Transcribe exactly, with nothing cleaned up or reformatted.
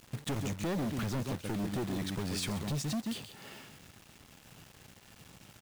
acteur duquel il présente l'actualité de l'exposition artistique.